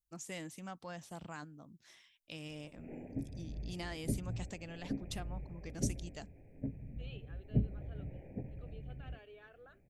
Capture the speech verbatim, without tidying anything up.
no sé, encima puede ser random. Eh, y, y nada, y decimos que hasta que no la escuchamos como que no se quita. Sí, a mí también me pasa lo mismo, que comienzo a tararearla